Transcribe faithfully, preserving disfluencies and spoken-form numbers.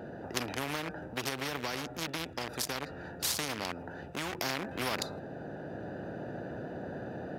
in human behavior by E D officer Simon. You and yours.